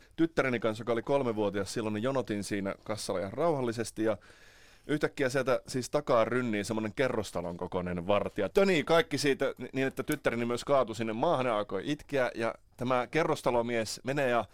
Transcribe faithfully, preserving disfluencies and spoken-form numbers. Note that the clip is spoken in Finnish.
tyttäreni kanssa, joka oli kolmevuotias silloin, niin jonotin siinä kassalla ihan rauhallisesti ja yhtäkkiä sieltä siis takaa rynnii semmoinen kerrostalon kokoinen vartija. Tönii kaikki siitä niin, että tyttäreni myös kaatui sinne maahan ja alkoi itkeä ja tämä kerrostalomies menee ja